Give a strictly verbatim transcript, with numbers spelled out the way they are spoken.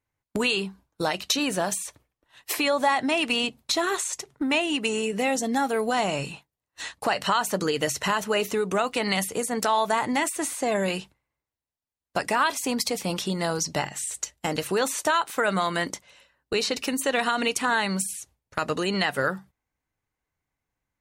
We, like Jesus, feel that maybe, just maybe, there's another way. Quite possibly this pathway through brokenness isn't all that necessary. But God seems to think he knows best, and if we'll stop for a moment, we should consider how many times, probably never,